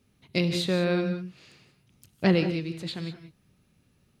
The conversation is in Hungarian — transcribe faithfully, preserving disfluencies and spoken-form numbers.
És ö, eléggé vicces, amik